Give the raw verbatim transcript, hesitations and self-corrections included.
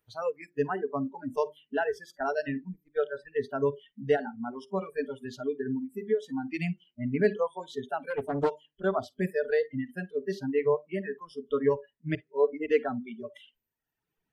pasado diez de mayo, cuando comenzó la desescalada en el municipio tras el estado de alarma. Los cuatro centros de salud del municipio se mantienen en nivel rojo y se están realizando pruebas P C R en el centro de San Diego y en el consultorio médico de Campillo.